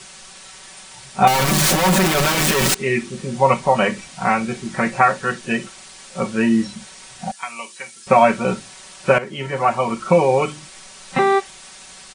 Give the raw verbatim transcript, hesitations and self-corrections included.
Um, one thing you'll notice is this is monophonic, and this is kind of characteristic of these analog synthesizers. So even if I hold a chord,